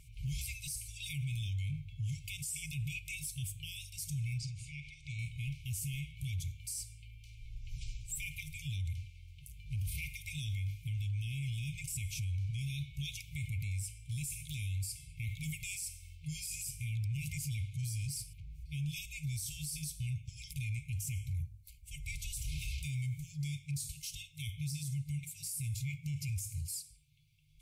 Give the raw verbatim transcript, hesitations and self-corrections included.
Using the school admin login, you can see the details of all the students in faculty and assigned projects. Faculty login. In faculty login, under My Learning section, there are project P P Ts, lesson plans, activities, quizzes and multi-select quizzes, and learning resources on tool training, et cetera. For teachers to help them improve their instructional practices with twenty-first century teaching skills.